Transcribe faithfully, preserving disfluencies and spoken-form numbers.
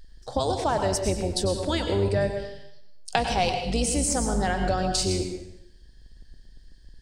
qualify those people to a point where we go, okay, this is someone that I'm going to